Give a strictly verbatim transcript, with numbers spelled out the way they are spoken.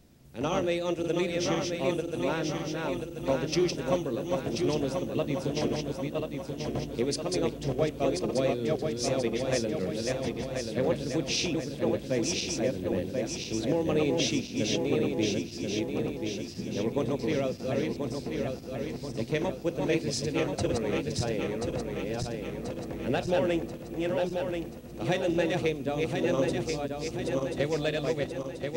An army under the leadership of the man called the Jewish Cumberland, who's known as the Bloody Butcher. He was coming up to wipe out the wild Southern Highlanders. They wanted to put sheep in the place of Southern men. There was more money in sheep than in any sheep. They were going to clear out the area. They came up with the latest in artillery at the time. And that morning, you know, that morning, the Highland men came down. They were led away.